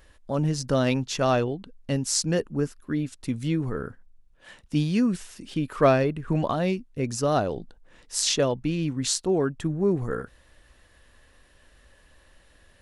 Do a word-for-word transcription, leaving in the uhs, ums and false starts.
on his dying child, and smit with grief to view her. The youth, he cried, whom I exiled, shall be restored to woo her.